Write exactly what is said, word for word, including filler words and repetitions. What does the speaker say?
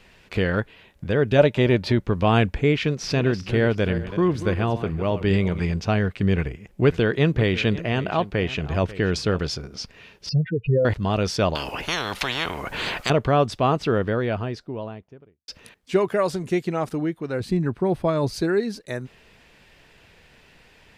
Care. They're dedicated to provide patient-centered care that improves the health and well-being of the entire community with their inpatient and outpatient healthcare services. CentraCare Monticello, here for you, and a proud sponsor of area high school activities. Joe Carlson kicking off the week with our Senior Profile series, and